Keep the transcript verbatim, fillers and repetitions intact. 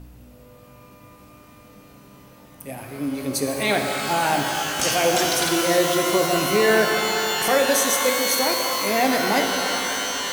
Yeah, you can, you can see that. Anyway, um, if I went to the edge equivalent here, part of this is thicker stuff, and it might